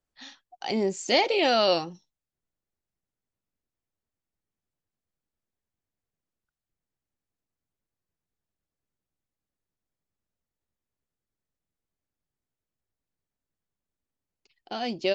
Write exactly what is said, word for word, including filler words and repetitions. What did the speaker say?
¿En serio? Ay,